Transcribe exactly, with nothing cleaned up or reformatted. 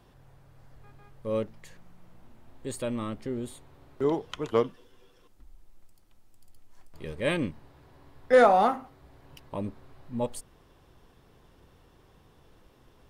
Gut. Bis dann mal. Tschüss. Jo, bis dann. Jürgen? Ja? Am Mobs.